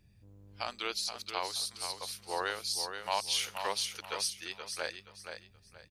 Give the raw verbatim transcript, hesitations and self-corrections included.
Hundreds of thousands of warriors march across the dusty plain.